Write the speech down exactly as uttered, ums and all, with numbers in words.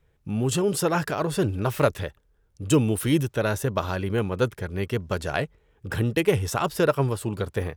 مجھے ان صلاح کاروں سے نفرت ہے جو مفید طرح سے بحالی میں مدد کرنے کے بجائے گھنٹے کے حساب سے رقم وصول کرتے ہیں۔